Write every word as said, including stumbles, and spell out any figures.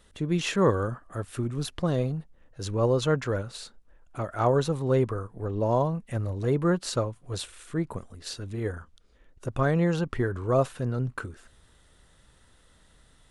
To be sure, our food was plain, as well as our dress. Our hours of labor were long, and the labor itself was frequently severe. The pioneers appeared rough and uncouth.